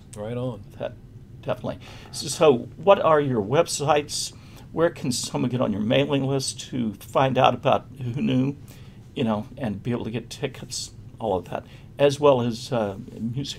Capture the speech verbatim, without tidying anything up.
Right on. That, definitely. So what are your websites? Where can someone get on your mailing list to find out about Who Knew, you know, and be able to get tickets, all of that, as well as uh, music